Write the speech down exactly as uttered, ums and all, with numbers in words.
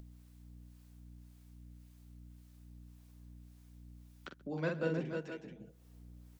ومات بدري.